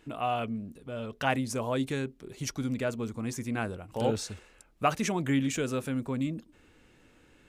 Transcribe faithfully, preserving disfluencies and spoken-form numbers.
غریزه هایی که هیچ کدوم دیگه از بازیکن‌های سیتی ندارن. خب وقتی شما گریلیش رو اضافه میکنین